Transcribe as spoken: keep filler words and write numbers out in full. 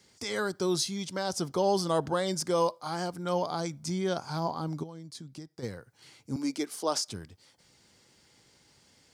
stare at those huge, massive goals, and our brains go, I have no idea how I'm going to get there. And we get flustered.